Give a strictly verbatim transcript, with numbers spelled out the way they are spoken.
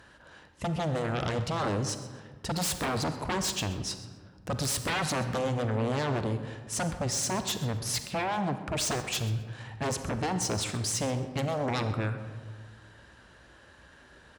thinking they are ideas, to dispose of questions, the disposal being in reality simply such an obscuring of perception as prevents us from seeing any longer.